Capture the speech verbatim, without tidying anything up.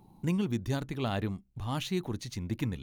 നിങ്ങൾ വിദ്യാർത്ഥികളാരും ഭാഷയെക്കുറിച്ച് ചിന്തിക്കുന്നില്ല.